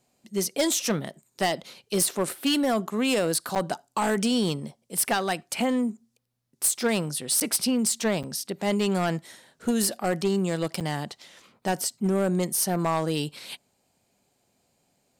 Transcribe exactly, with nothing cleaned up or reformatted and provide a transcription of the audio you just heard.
this instrument that is for female griots called the ardeen. It's got like ten strings or sixteen strings, depending on whose ardeen you're looking at. That's Noura Mint Saimali.